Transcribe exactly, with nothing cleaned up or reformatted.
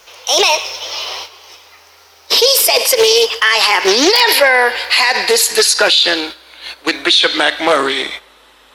Amen. He said to me, I have never had this discussion with Bishop McMurray